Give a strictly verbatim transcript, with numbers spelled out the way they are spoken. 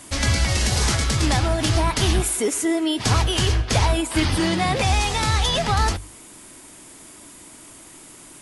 守りたい進みたい大切な願いを